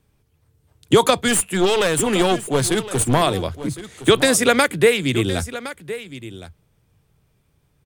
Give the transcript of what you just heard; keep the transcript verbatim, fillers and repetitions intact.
joka pystyy olemaan sun joukkueessa ykkösmaalivahti. Joten sillä McDavidillä